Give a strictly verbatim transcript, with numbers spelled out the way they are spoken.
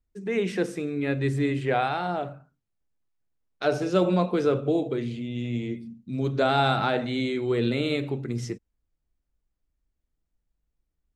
deixa assim a desejar. Às vezes alguma coisa boba de mudar ali o elenco principal